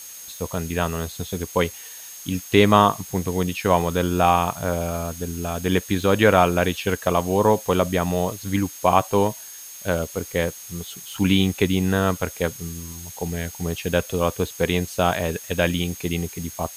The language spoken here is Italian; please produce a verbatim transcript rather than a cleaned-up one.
sto candidando, nel senso che poi il tema, appunto, come dicevamo, della, eh, della, dell'episodio era la ricerca lavoro, poi l'abbiamo sviluppato eh, perché su, su LinkedIn, perché mh, come, come ci hai detto dalla tua esperienza è, è da LinkedIn che di fatto